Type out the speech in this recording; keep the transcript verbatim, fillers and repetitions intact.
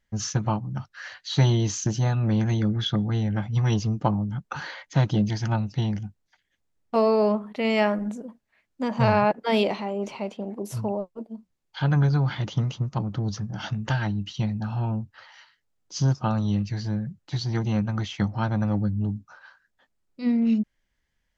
吃饱了，所以时间没了也无所谓了，因为已经饱了，再点就是浪费了。哦，这样子，那嗯他那也还还挺不嗯，错的。它那个肉还挺挺饱肚子的，很大一片，然后脂肪也就是就是有点那个雪花的那个纹路。嗯，